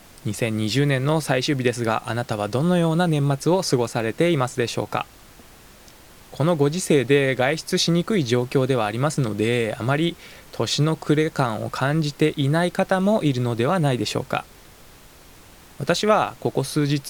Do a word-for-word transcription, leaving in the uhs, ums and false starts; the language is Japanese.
にせんにじゅうねんの最終日ですが、あなたはどのような年末を過ごされていますでしょうか。このご時世で外出しにくい状況ではありますので、あまり年の暮れ感を感じていない方もいるのではないでしょうか。私はここ数日